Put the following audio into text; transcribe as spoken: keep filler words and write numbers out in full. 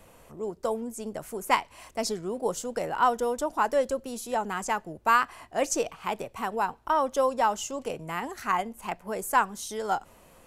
入东京的复赛，但是如果输给了澳洲，中华队就必须要拿下古巴，而且还得盼望澳洲要输给南韩，才不会丧失了